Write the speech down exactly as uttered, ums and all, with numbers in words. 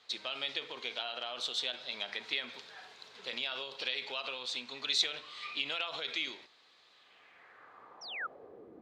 principalmente porque cada trabajador social en aquel tiempo tenía dos, tres y cuatro o cinco inscripciones y no era objetivo.